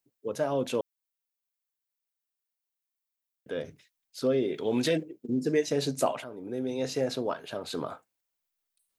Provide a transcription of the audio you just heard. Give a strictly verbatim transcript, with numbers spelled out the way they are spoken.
我在澳洲。对，所以我们这我们这边现在是早上，你们那边应该现在是晚上是吗？